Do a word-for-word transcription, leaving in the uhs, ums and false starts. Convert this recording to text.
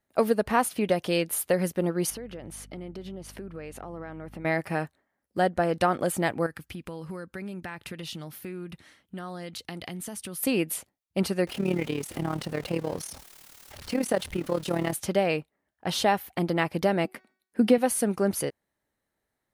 Over the past few decades, there has been a resurgence in indigenous foodways all around North America, led by a dauntless network of people who are bringing back traditional food, knowledge, and ancestral seeds into their communities and onto their tables. Two such people join us today, a chef and an academic, who give us some glimpses.